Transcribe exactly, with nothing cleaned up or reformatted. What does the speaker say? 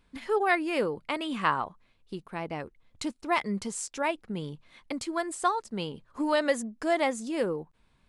"Who are you, anyhow," he cried out, "to threaten to strike me, and to insult me, who am as good as you?"